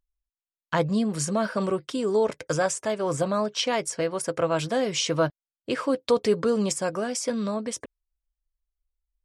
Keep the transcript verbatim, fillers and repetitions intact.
Одним взмахом руки лорд заставил замолчать своего сопровождающего, и хоть тот и был не согласен, но без...